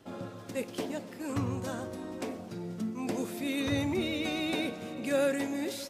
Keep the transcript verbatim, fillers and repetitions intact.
Pek yakında bu filmi görmüş.